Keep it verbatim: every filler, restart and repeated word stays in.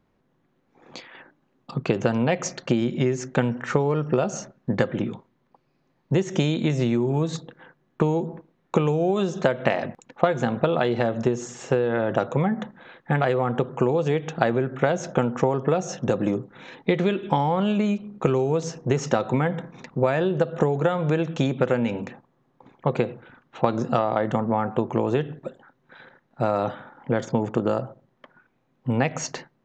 Okay, the next key is Control plus W. This key is used to close the tab. For example, I have this uh, document and I want to close it. I will press Control plus W. It will only close this document while the program will keep running. Okay, for uh, I don't want to close it. Uh, let's move to the next.